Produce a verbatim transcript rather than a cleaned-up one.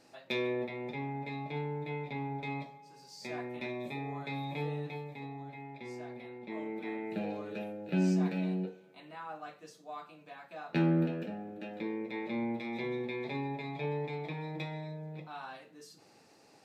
So it's a second, fourth, fifth, fourth, second, open, fourth, second, and now I like this walking back up. Uh, this